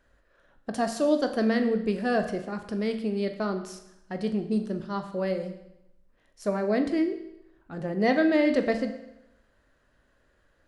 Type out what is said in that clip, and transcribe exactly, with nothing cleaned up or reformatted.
But I saw that the men would be hurt if, after making the advance, I didn't meet them halfway. So I went in, and I never made a better